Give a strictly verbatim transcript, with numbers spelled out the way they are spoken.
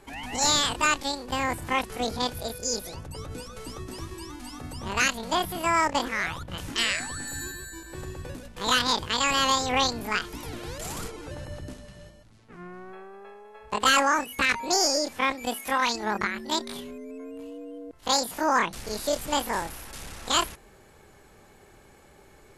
Yeah, dodging those first three hits is easy. Now dodging this is a little bit hard. Ow. I got hit. I don't have any rings left. But that won't stop me from destroying Robotnik. Phase four. He shoots missiles. Yep.